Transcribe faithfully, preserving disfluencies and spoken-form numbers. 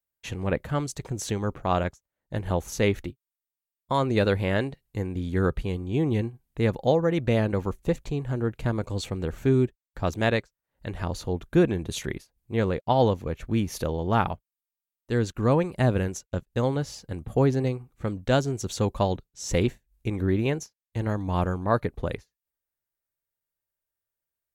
when it comes to consumer products and health safety. On the other hand, in the European Union, they have already banned over fifteen hundred chemicals from their food, cosmetics, and household good industries, nearly all of which we still allow. There is growing evidence of illness and poisoning from dozens of so-called safe ingredients in our modern marketplace.